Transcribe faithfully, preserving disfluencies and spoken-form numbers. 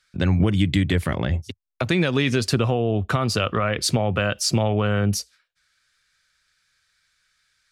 then what do you do differently? I think that leads us to the whole concept, right? Small bets, small wins.